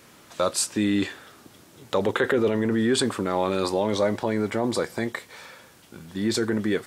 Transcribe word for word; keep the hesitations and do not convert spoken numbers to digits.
that's the double kicker that I'm going to be using from now on. And as long as I'm playing the drums, I think these are going to be it